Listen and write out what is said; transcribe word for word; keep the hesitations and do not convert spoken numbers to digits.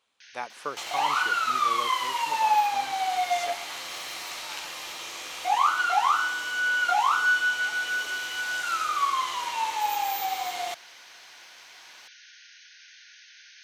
That first tom ship knew the location of our plant set.